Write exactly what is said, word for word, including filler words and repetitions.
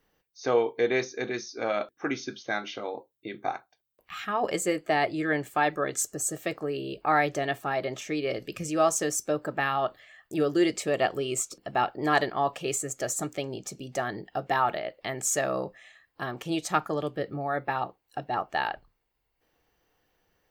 So it is it is a pretty substantial impact. How is it that uterine fibroids specifically are identified and treated? Because you also spoke about, you alluded to it at least, about not in all cases does something need to be done about it. And so um, can you talk a little bit more about, about that?